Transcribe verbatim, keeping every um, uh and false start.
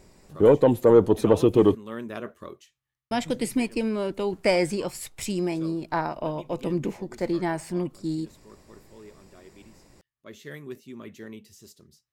Jo, tam, tam je potřeba se to do... Máško, ty jsi mi tím tou tézí o vzpřímení a o, o tom duchu, který nás nutí.